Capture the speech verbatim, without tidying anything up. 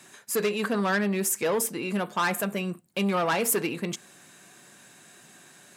so that you can learn a new skill, so that you can apply something in your life, so that you can